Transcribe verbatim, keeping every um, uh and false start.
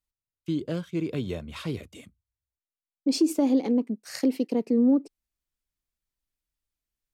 في آخر أيام حياتهم. ماشي سهل أنك تدخل فكرة الموت